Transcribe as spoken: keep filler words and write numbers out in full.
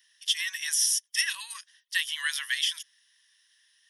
Chin is still taking reservations